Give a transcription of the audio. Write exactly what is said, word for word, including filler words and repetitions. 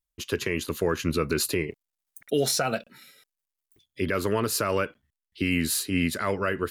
to change the fortunes of this team. Or sell it. He doesn't want to sell it. He's he's outright